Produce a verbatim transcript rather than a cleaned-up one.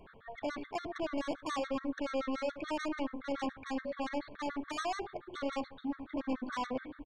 Esta primer álbum que demuestra tanto las canciones cantadas y las instrumentales.